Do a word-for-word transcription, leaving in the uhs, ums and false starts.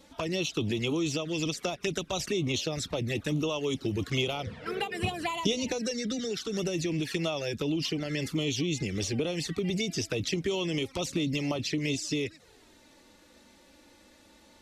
понять, что для него из-за возраста это последний шанс поднять над головой Кубок мира. Я никогда не думал, что мы дойдем до финала. Это лучший момент в моей жизни. Мы собираемся победить и стать чемпионами в последнем матче Месси.